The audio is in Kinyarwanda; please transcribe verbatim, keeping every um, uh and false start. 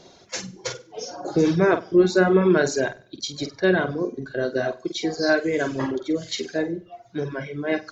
Ku mpapuro zamamaza iki gitaramo bigaragara ko kizabera mu Mujyi wa Kigali mu mahema y'Akarere